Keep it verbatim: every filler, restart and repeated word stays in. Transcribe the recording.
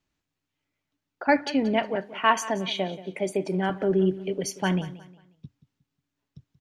Cartoon Network passed on the show because they did not believe it was funny.